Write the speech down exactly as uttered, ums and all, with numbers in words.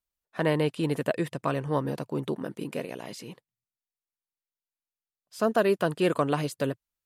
Häneen ei kiinnitetä yhtä paljon huomiota kuin tummempiin kerjäläisiin. Santa Ritan kirkon lähistölle